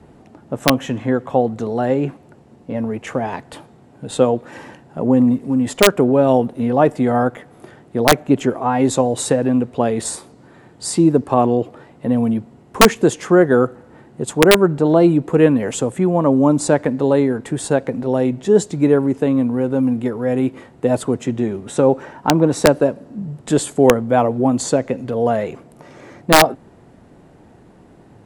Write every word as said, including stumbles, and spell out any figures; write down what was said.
a function here called delay and retract. So uh, when, when you start to weld, you light the arc, you like to get your eyes all set into place, see the puddle, and then when you push this trigger, it's whatever delay you put in there. So if you want a one second delay or a two second delay just to get everything in rhythm and get ready, that's what you do. So I'm going to set that just for about a one second delay. Now,